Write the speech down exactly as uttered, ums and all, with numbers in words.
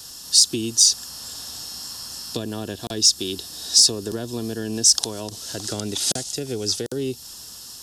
speeds, but not at high speed. So the rev limiter in this coil had gone defective. It was very